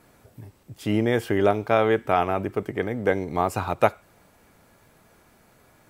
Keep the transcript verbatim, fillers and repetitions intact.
චීනයේ ශ්‍රී ලංකාවේ තානාධිපති කෙනෙක් දැන් මාස හතක්